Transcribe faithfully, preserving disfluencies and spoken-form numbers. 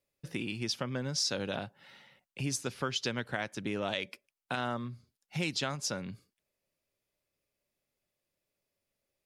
He's from Minnesota. He's the first Democrat to be like, um, hey, Johnson,